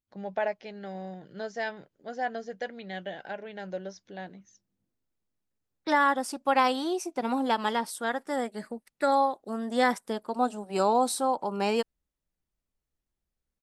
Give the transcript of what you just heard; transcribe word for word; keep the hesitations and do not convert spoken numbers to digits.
como para que no, no sean, o sea, no se terminan arruinando los planes. Claro, si por ahí, si tenemos la mala suerte de que justo un día esté como lluvioso o medio